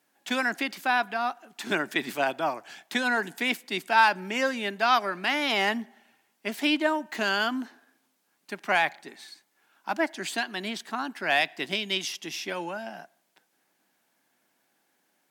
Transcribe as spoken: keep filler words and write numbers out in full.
two hundred fifty-five dollars, two hundred fifty-five dollars, two hundred fifty-five million dollars man, if he don't come to practice, I bet there's something in his contract that he needs to show up.